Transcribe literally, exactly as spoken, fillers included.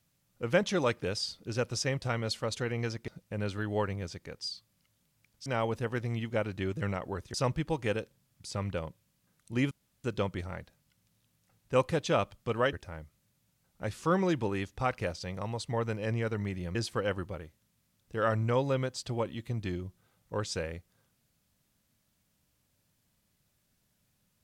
A venture like this is at the same time as frustrating as it gets and as rewarding as it gets. Now, with everything you've got to do, they're not worth your. Some people get it, some don't. Leave that don't behind. They'll catch up, but right time. I firmly believe podcasting, almost more than any other medium, is for everybody. There are no limits to what you can do or say.